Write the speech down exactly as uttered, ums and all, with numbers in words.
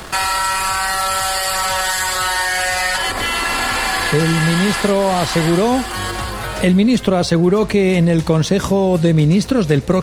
El ministro aseguró, el ministro aseguró que en el Consejo de Ministros del próximo